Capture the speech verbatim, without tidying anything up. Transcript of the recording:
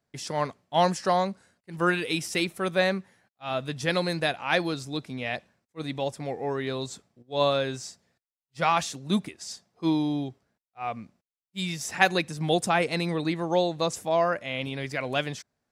Sean Armstrong converted a save for them. Uh, the gentleman that I was looking at for the Baltimore Orioles was Josh Lucas, who um, he's had like this multi-inning reliever role thus far, and you know he's got eleven